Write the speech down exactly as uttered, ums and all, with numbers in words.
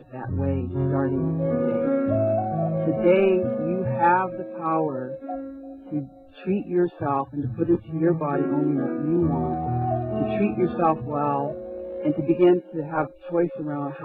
that way starting today. Today, you have the power to treat yourself and to put into your body only what you want, to treat yourself well, and to begin to have choice around how